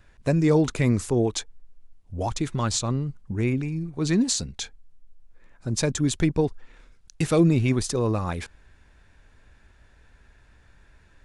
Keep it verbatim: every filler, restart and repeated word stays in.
Then the old king thought, "What if my son really was innocent?" and said to his people, "If only he was still alive,